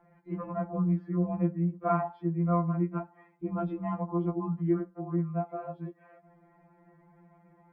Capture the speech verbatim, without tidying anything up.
in una condizione di pace, di normalità. Immaginiamo cosa vuol dire poi una fase